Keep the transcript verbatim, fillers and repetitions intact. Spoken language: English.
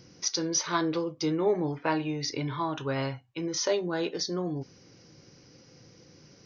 Systems handle denormal values in hardware in the same way as normal.